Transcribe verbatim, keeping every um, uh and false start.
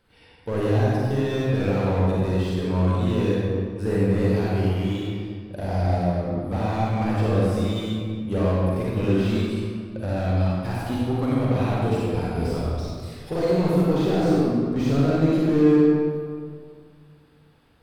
باید که به روابط اجتماعی زنده حقیقی و مجازی یا تکنولوژیک تفکیک بکنیم و به هر دوش بپردازیم. خب اگه موافق باشی از پیشنهاد اینه که به